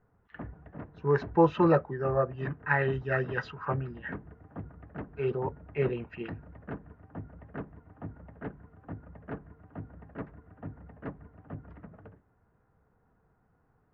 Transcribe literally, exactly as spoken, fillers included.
Su esposo la cuidaba bien a ella y a su familia, pero era infiel.